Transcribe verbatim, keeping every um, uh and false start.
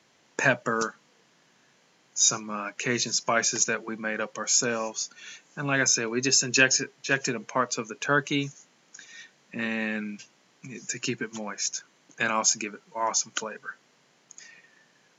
pepper, some uh, Cajun spices that we made up ourselves. And like I said, we just injected, injected in parts of the turkey and to keep it moist and also give it awesome flavor.